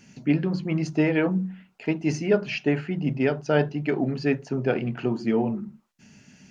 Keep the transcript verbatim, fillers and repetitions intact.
Das Bildungsministerium kritisiert Steffi die derzeitige Umsetzung der Inklusion.